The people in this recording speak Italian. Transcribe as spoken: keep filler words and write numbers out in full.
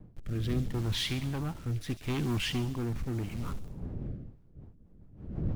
presente una sillaba anziché un singolo fonema.